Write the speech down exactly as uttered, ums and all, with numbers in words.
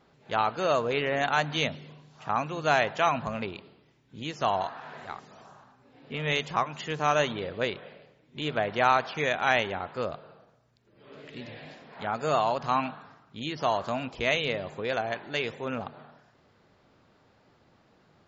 雅各为人安静，常住在帐篷里。以扫雅，因为常吃他的野味。利百加却爱雅各。雅各熬汤，以扫从田野回来，累昏了。